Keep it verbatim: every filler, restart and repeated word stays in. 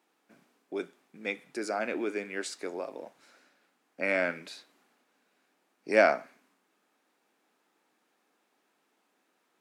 with make design it within your skill level. And yeah.